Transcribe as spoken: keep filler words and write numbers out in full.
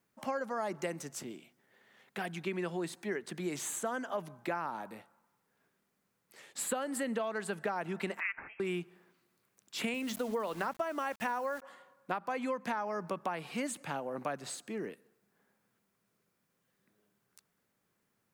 part of our identity. God, you gave me the Holy Spirit to be a son of God. Sons and daughters of God who can actually change the world, not by my power, not by your power, but by his power and by the Spirit.